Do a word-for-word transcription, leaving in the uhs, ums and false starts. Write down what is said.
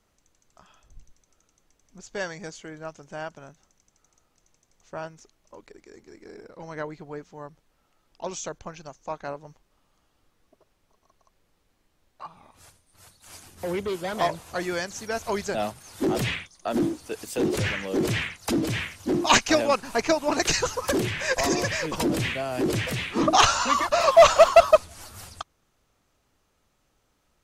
I'm spamming history, nothing's happening. Friends. Oh, get it, get it, get it, get it. Oh my god, we can wait for him. I'll just start punching the fuck out of him. Oh, we beat them in. Oh, are you in, Seabass? Oh, he's in. No. I'm, I'm it says I'm loaded. Oh, I killed I one! I killed one! I killed one! Oh, please don't let me die.